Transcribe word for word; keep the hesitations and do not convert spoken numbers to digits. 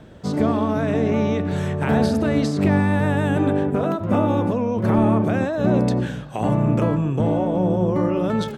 Sky as they scan the purple carpet on the moorlands.